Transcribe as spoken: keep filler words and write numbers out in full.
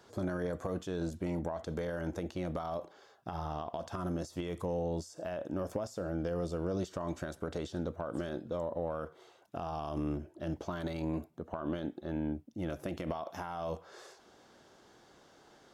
disciplinary approaches being brought to bear and thinking about uh, autonomous vehicles. At Northwestern, there was a really strong transportation department or, or um, and planning department, and you know thinking about how